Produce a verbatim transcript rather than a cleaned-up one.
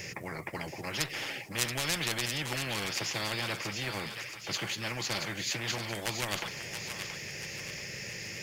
pour, pour l'encourager. Mais moi-même, j'avais dit, bon, euh, ça sert à rien d'applaudir, euh, parce que finalement, ça, si les gens vont revoir après.